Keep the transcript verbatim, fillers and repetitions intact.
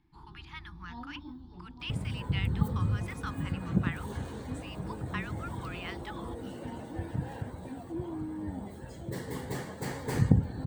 অসুবিধা নোহোৱাকৈ গোটেই চিলিণ্ডাৰটো সহজে চম্ভালিব পাৰোঁ, যি মোক আৰু মোৰ পৰিয়ালটোক